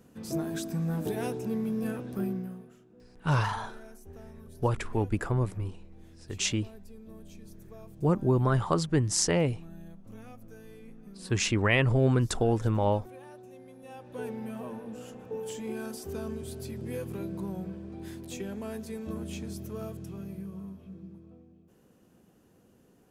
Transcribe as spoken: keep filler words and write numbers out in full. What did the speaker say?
Знаешь, ты навряд ли меня поймешь. Ah, what will become of me, said she. What will my husband say? So she ran home and told him all.